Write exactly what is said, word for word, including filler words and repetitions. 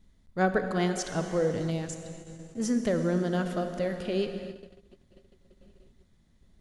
Robert glanced upward and asked, "Isn't there room enough up there, Kate?"